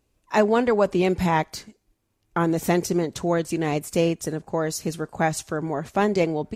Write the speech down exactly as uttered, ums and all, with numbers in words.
I wonder what the impact on the sentiment towards the United States and, of course, his request for more funding will